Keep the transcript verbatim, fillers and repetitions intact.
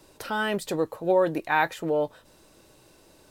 times to record the actual